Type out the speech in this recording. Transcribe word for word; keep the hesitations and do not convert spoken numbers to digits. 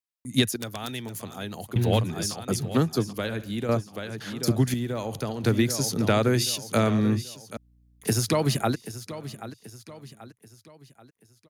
jetzt in der Wahrnehmung von allen auch geworden ist. Also, ne? so, weil halt jeder, weil halt jeder, so gut wie jeder auch da unterwegs ist und dadurch ähm, es ist, glaube ich, alles, es ist, glaube ich, alles, es ist, glaube ich, alles, es ist, glaube ich, alles, es ist, glaube ich,